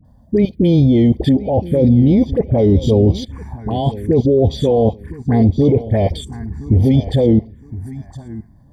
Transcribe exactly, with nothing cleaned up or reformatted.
the E U to offer new proposals after Warsaw and Budapest vetoed